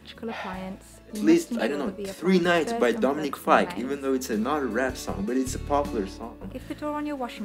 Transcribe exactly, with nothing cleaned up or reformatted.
Appliance. At least, I don't know, Three Nights by Dominic Fike, even though it's not a rap song, but it's a popular song. If the door on your washing